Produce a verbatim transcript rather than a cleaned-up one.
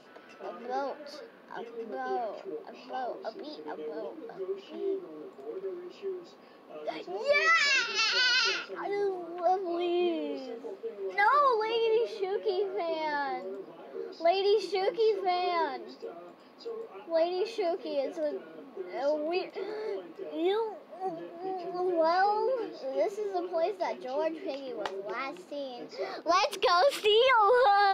A boat. A boat. A boat. A beat. A boat. A beat. Yeah! Lovely. No, Lady Shuki fan. Lady Shuki fan. Lady Shuki is a, a weird. You. Well, this is the place that George Piggy was last seen. Let's go steal her.